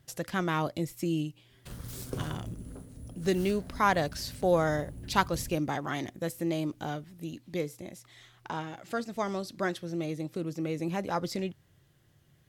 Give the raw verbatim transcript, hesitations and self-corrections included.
to come out and see um, the new products for Chocolate Skin by Rina. That's the name of the business. Uh, first and foremost, brunch was amazing. Food was amazing. Had the opportunity